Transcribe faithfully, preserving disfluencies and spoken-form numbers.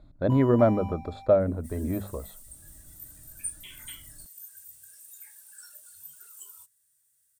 Then he remembered that the stone had been useless.